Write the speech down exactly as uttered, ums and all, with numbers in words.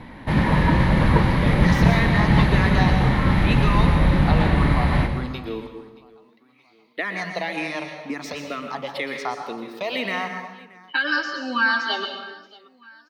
Dan yang terakhir, biar seimbang, ada cewek satu, Felina. Halo semua, selamat